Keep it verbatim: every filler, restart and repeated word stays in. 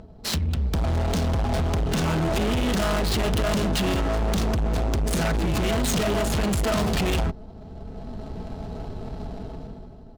Manuela, ich hätte einen Tipp. Sag mir her, stell das Fenster okay.